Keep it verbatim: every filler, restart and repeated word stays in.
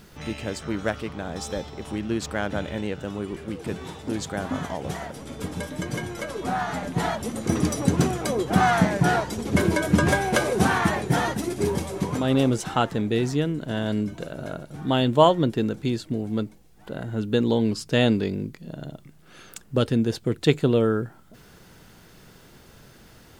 because we recognize that if we lose ground on any of them, we, we could lose ground on all of them. My name is Hatem Bezian, and uh, my involvement in the peace movement uh, has been long-standing, uh, but in this particular